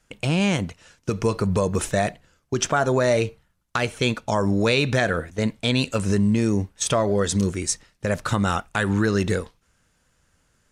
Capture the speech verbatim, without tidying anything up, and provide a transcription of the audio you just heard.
and the Book of Boba Fett, which, by the way, I think are way better than any of the new Star Wars movies that have come out. I really do.